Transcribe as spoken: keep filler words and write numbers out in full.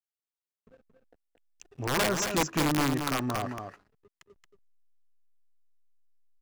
уральские пельмени комар.